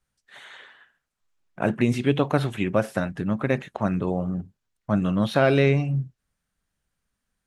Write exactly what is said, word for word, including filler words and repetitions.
Al principio toca sufrir bastante. ¿No cree que cuando, cuando uno sale